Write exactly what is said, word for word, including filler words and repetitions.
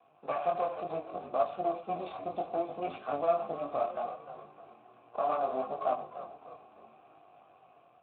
দশটা দেখুন দশ মিনিট তিরিশ থেকে পঁয়ত্রিশ হাজার কোটি টাকা কমানো যেতে পারে।